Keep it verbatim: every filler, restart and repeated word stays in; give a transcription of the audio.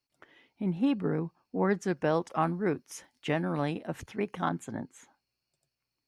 In Hebrew, words are built on roots, generally of three consonants.